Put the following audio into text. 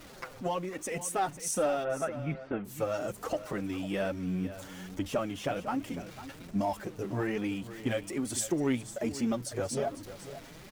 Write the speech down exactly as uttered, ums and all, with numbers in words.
Well, I mean, it's it's that uh, that use of, uh, of copper in the um, the Chinese shadow banking market that really, you know, it, it was a story eighteen months ago. So. Yeah.